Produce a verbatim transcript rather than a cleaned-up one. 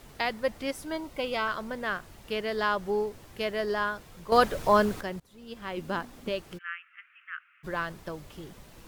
Advertisement ꯀꯌꯥ ꯑꯃꯅ ꯀꯦꯔꯥꯂꯥꯕꯨ Kerala God ꯑꯣꯟ country ꯍꯥꯏꯕ ꯇꯦꯒꯂꯥꯏꯟ ꯑꯁꯤꯅ ꯕ꯭ꯔꯥꯟꯗ ꯇꯧꯈꯤ꯫